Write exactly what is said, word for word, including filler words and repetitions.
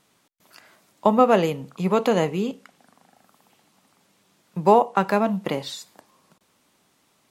Home valent i bota de vi, bo acaben prest.